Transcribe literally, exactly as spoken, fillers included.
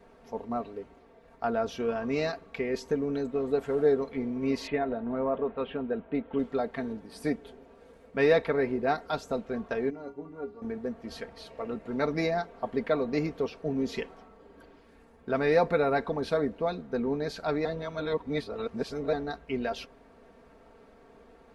informarle a la ciudadanía que este lunes dos de febrero inicia la nueva rotación del pico y placa en el distrito, medida que regirá hasta el treinta y uno de julio del dos mil veintiséis. Para el primer día aplica los dígitos uno y siete. La medida operará como es habitual de lunes a viernes y las